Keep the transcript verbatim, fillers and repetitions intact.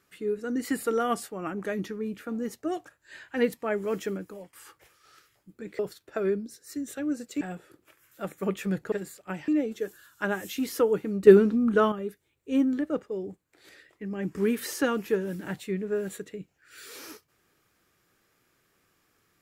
a few of them. This is the last one I'm going to read from this book, and it's by Roger McGough. McGough's poems since I was a teenager of Roger McGough. I was a teenager and actually saw him doing them live in Liverpool in my brief sojourn at university.